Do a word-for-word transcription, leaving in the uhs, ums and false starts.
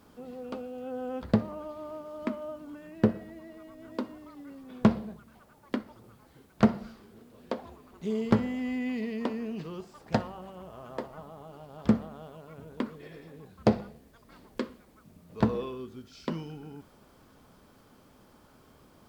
In the sky, does it sure